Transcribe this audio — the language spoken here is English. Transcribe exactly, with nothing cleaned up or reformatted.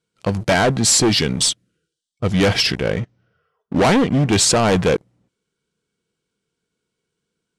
of bad decisions of yesterday, why don't you decide that